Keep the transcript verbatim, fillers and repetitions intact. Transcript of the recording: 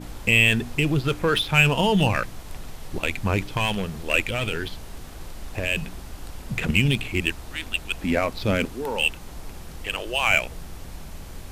And it was the first time Omar, like Mike Tomlin, like others, had communicated freely with the outside world in a while.